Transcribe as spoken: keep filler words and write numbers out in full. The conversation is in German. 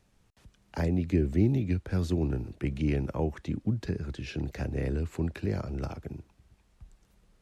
Einige wenige Personen begehen auch die unterirdischen Kanäle von Kläranlagen.